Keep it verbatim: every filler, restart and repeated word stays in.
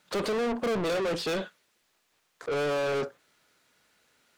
Tô tendo um problema aqui. Uh,